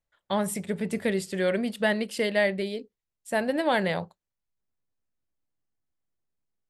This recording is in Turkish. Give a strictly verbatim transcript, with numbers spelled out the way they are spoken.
Ansiklopedi karıştırıyorum. Hiç benlik şeyler değil. Sende ne var ne yok?